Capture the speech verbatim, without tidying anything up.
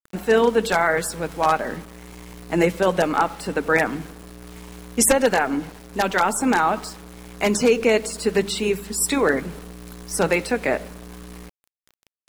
Fill the jars with water. And they filled them up to the brim. He said to them, now draw some out and take it to the chief steward. So they took it.